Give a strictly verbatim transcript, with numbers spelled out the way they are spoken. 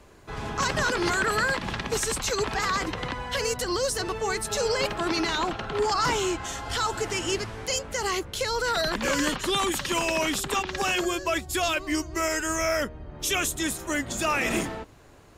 I'm not a murderer! This is too bad! I need to lose them before it's too late for me now! Why? How could they even think that I've killed her? Now you're close, Joy! Stop playing with my time, you murderer! Justice for anxiety!